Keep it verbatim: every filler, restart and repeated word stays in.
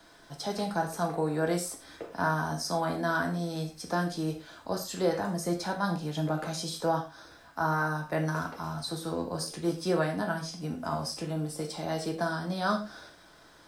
차진 가상고 요레스 아 소이나 아니 지단기 오스트레일리아 담세 차방기 좀 바카시시도 아 베나 아 소소 오스트레일리아 지와이나 랑시기 오스트레일리아 메세 차야지다 아니야